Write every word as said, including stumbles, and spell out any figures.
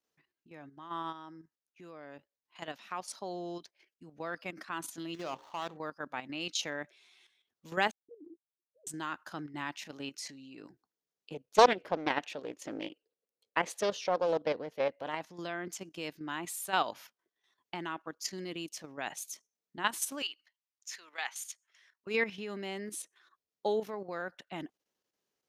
You're a mom, you're head of household, you working constantly, you're a hard worker by nature. Rest does not come naturally to you. It didn't come naturally to me. I still struggle a bit with it, but I've learned to give myself an opportunity to rest, not sleep, to rest. We are humans, overworked and